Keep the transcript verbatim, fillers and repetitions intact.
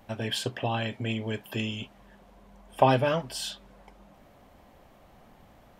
Uh, they've supplied me with the five ounce